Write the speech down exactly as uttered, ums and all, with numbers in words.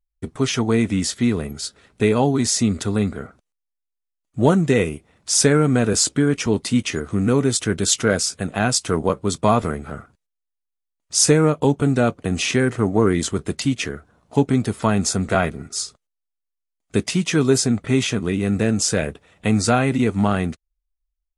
to push away these feelings, they always seem to linger. One day, Sarah met a spiritual teacher who noticed her distress and asked her what was bothering her. Sarah opened up and shared her worries with the teacher, hoping to find some guidance. The teacher listened patiently and then said, "Anxiety of mind